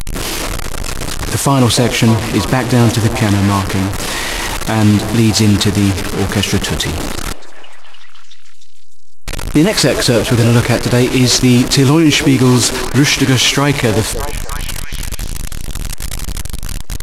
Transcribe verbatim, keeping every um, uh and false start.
The final section is back down to the piano marking and leads into the orchestra tutti. The next excerpt we're going to look at today is the Till Eulenspiegel's Rüstiger Streicher, the